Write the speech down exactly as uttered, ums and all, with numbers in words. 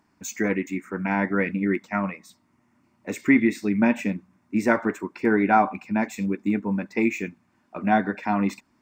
strategy for Niagara and Erie counties. As previously mentioned, these efforts were carried out in connection with the implementation of Niagara County's